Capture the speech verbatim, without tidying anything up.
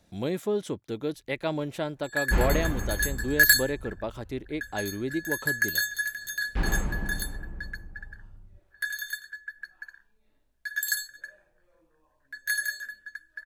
मैफल सोंपतकच एका मनशान ताका गोड्या मुताचें दुयेंस बरें करपाखातीर एक आयुर्वेदीक वखद दिलें.